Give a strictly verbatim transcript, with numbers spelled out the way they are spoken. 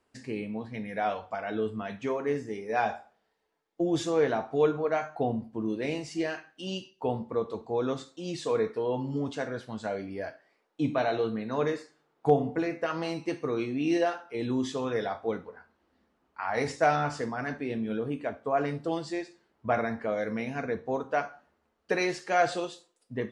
que hemos generado para los mayores de edad. Uso de la pólvora con prudencia y con protocolos y sobre todo mucha responsabilidad. Y para los menores, completamente prohibida el uso de la pólvora. A esta semana epidemiológica actual entonces, Barrancabermeja reporta tres casos de